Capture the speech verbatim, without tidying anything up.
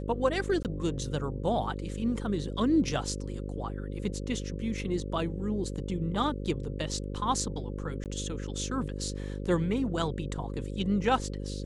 But whatever the goods that are bought, if income is unjustly acquired, if its distribution is by rules that do not give the best possible approach to social service, there may well be talk of injustice.